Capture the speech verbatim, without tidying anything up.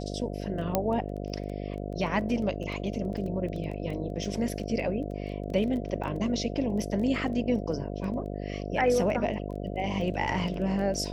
نفسه في ان هو يعدي الحاجات اللي ممكن يمر بيها. يعني بشوف ناس كتير قوي دايما بتبقى عندها مشاكل ومستنيه حد يجي ينقذها، فاهمه؟ يعني أيوة سواء بقى ده هيبقى اهلها